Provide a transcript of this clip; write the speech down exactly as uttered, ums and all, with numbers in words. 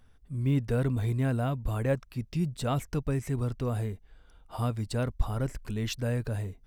मी दर महिन्याला भाड्यात किती जास्त पैसे भरतो आहे हा विचार फारच क्लेशदायक आहे.